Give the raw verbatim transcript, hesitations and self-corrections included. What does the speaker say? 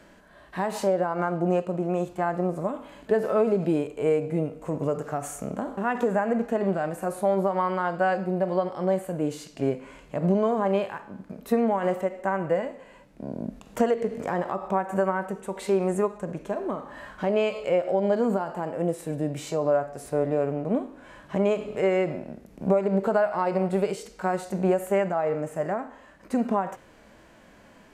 Her şeye rağmen bunu yapabilmeye ihtiyacımız var. Biraz öyle bir e, gün kurguladık aslında. Herkesten de bir talebimiz var. Mesela son zamanlarda gündem olan anayasa değişikliği. Ya bunu hani tüm muhalefetten de talep et, yani AK Parti'den artık çok şeyimiz yok tabii ki ama hani e, onların zaten öne sürdüğü bir şey olarak da söylüyorum bunu. Hani e, böyle bu kadar ayrımcı ve eşitlik karşıtı bir yasaya dair mesela tüm parti